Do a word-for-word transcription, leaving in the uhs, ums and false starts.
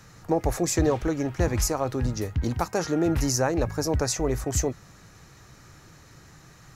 pour fonctionner en plug and play avec Serato D J. Ils partagent le même design, la présentation et les fonctions